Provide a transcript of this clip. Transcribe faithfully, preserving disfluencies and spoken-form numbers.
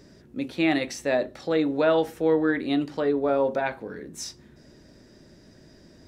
mechanics that play well forward and play well backwards.